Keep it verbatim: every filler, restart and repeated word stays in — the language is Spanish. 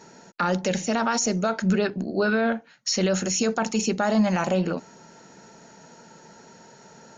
Al tercera base Buck Weaver se le ofreció participar en el arreglo.